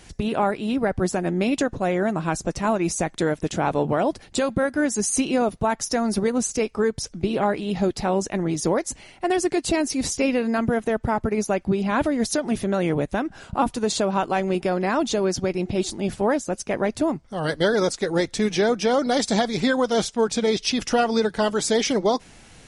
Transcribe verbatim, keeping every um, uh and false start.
B R E represent a major player in the hospitality sector of the travel world. Joe Berger is the C E O of Blackstone's real estate group's B R E Hotels and Resorts, and there's a good chance you've stayed at a number of their properties like we have, or you're certainly familiar with them. Off to the show hotline we go now. Joe is waiting patiently for us. Let's get right to him. All right, Mary, let's get right to Joe. Joe, nice to have you here with us for today's Chief Travel Leader Conversation. Welcome.